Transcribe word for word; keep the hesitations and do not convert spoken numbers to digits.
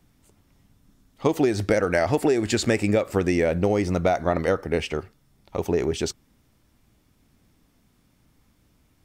Hopefully it's better now. Hopefully it was just making up for the uh, noise in the background of air conditioner. Hopefully it was just